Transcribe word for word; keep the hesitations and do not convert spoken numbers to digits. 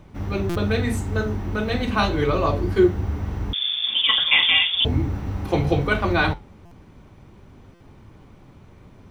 มันมันไม่มีมันมันไม่มีทางอื่นแล้วหรอคือผมผมผมก็ทำงาน